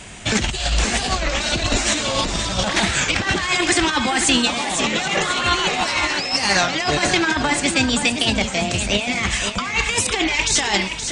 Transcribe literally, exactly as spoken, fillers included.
Ipapaalam ko sa mga bossing niya. Hello po sa mga boss ko sa Nissan Kenta Fest. Ayan na. Artist Connection.